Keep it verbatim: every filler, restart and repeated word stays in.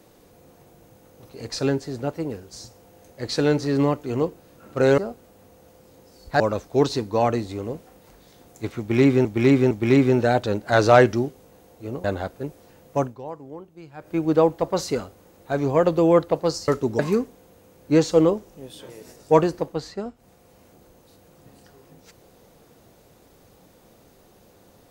Okay. Excellence is nothing else. Excellence is not, you know, prayer. God, of course, if God is, you know, if you believe in, believe in, believe in that, and as I do, you know, can happen. But God won't be happy without tapasya. Have you heard of the word tapasya to God? Have you? Yes or no? Yes, sir. What is tapasya?